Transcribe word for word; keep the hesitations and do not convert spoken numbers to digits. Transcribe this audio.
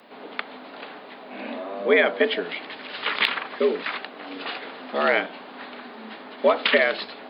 We have pictures. Cool. All right. What test